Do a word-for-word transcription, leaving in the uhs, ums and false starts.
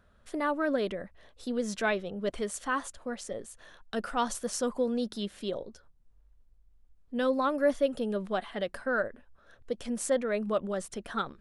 An hour later, he was driving with his fast horses across the Sokolniki field. No longer thinking of what had occurred, but considering what was to come.